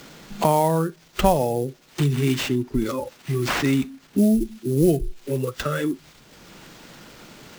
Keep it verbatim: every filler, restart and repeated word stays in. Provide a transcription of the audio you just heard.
are tall in Haitian Creole. You say ou wo one more time.